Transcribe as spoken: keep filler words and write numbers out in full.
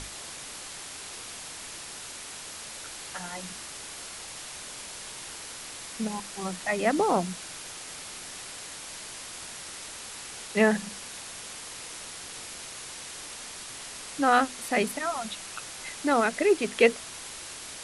Ai, nossa, aí é bom. É. Nossa, isso é ótimo. Não, eu acredito que